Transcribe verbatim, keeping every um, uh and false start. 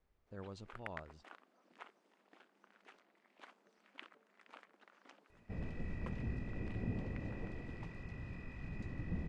There was a pause.